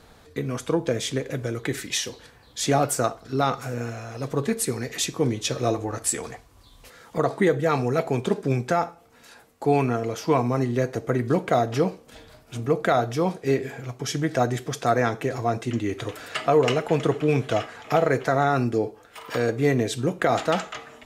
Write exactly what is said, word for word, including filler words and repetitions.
il nostro utensile è bello che fisso. Si alza la, eh, la protezione e si comincia la lavorazione. Ora qui abbiamo la contropunta con la sua maniglietta per il bloccaggio, sbloccaggio e la possibilità di spostare anche avanti e indietro. Allora la contropunta arretrando eh, viene sbloccata